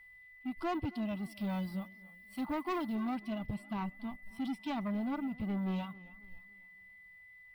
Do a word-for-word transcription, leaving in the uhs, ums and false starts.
Il compito era rischioso. Se qualcuno dei morti era pestato, si rischiava un'enorme epidemia.